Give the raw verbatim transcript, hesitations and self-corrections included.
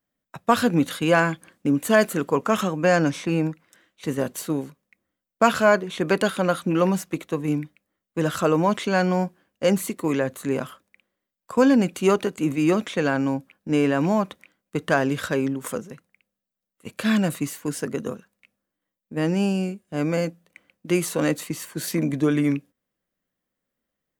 הפחד מתחייה נמצא אצל כל כך הרבה אנשים שזה עצוב. פחד שבטח אנחנו לא מספיק טובים, ולחלומות שלנו אין סיכוי להצליח. כל הנטיות הטבעיות שלנו נעלמות בתהליך האילוף הזה. וכאן הפספוס הגדול. ואני, האמת, די שונאת פספוסים גדולים.